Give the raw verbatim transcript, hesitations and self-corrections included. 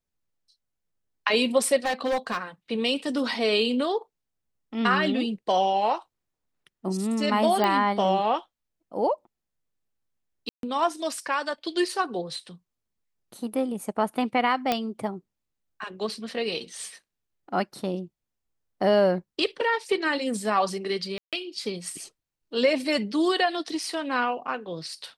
Aí você vai colocar pimenta do reino, alho Hum. em pó, Hum, mais cebola em alho. pó Oh, e noz moscada, tudo isso a gosto. que delícia. Posso temperar bem, então. A gosto do freguês. Ok. Hã. E para finalizar os ingredientes, levedura nutricional a gosto.